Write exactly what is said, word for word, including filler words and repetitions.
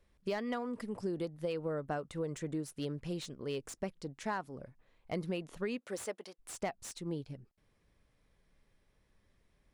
The unknown concluded they were about to introduce the impatiently expected traveler, and made three precipitate steps to meet him.